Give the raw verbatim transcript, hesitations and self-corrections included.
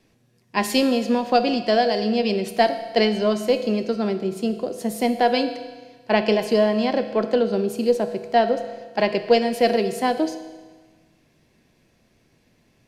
Asimismo, fue habilitada la línea Bienestar tres uno dos, cinco nueve cinco, seis cero dos cero para que la ciudadanía reporte los domicilios afectados para que puedan ser revisados